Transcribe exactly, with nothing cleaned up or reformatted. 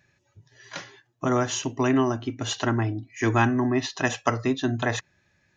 Però és suplent a l'equip extremeny, jugant només tres partits en tres campionats.